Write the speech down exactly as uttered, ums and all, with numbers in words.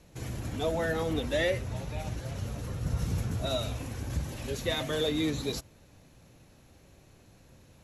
Nowhere on the deck. Uh, this guy barely used this.